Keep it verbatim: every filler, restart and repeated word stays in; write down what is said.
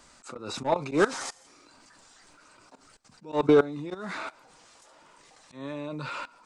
for the small gear. Ball bearing here, and